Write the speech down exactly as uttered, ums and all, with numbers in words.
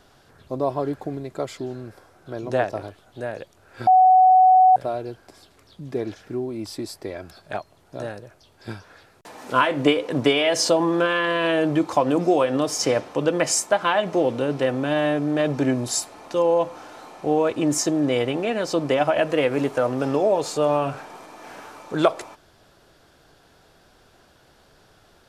Og da har du kommunikasjon mellom det dette her. Det er det. Det er et Delpro i system. Ja, det er det. Ja. Nei, det, det som du kan jo gå inn og se på det meste her, både det med, med brunst og, og insemineringer. Altså det har jeg drevet litt med nå, og så lagt